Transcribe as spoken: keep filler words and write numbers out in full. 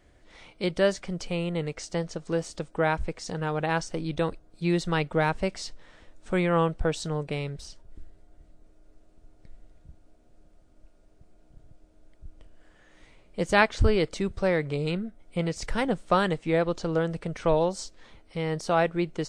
It does contain an extensive list of graphics, and I would ask that you don't use my graphics for your own personal games. It's actually a two-player game, and it's kind of fun if you're able to learn the controls, and so I'd read this